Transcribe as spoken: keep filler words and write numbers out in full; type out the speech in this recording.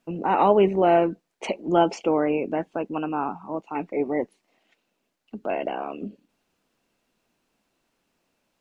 Um, I always love t Love Story. That's like one of my all-time favorites. But um,